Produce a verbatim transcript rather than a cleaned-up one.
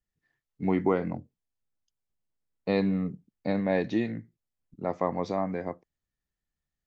muy bueno. En, en Medellín, la famosa bandeja